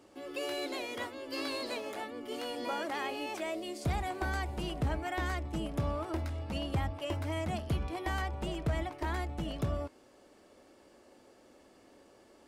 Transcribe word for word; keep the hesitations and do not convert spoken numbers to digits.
रंगीले रंगीले रंगीले बड़ाई चली शर्माती घबराती वो पिया के घर इठलाती बल खाती वो।